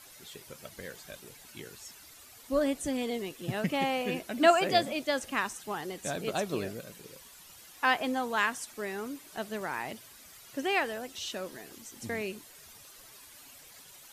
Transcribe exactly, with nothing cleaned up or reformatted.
the shape of a bear's head with ears. Well, it's a hidden Mickey, okay? No, saying. it does it does cast one. It's, yeah, I, it's I believe it. I believe it. Uh, in the last room of the ride, because they are, they're like showrooms. It's very